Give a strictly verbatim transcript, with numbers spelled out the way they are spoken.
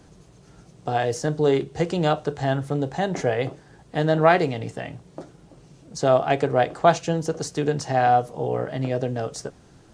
by simply picking up the pen from the pen tray and then writing anything. So I could write questions that the students have or any other notes that